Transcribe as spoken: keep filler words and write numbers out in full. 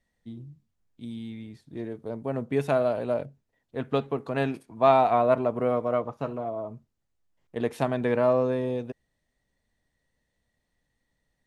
y, y, eh, bueno, empieza la- la- el plot por- con él, va a dar la prueba para pasar la- el examen de grado de,